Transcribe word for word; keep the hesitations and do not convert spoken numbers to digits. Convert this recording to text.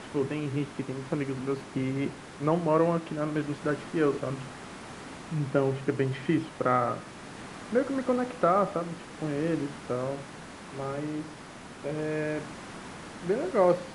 Tipo, tem gente que tem muitos amigos meus que não moram aqui na mesma cidade que eu, sabe? Então fica bem difícil pra meio que me conectar, sabe? Tipo, com eles e tal. Mas é bem legal,